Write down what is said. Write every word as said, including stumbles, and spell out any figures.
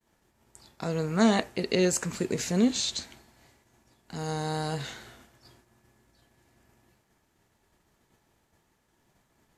Other than that, it is completely finished. Uh,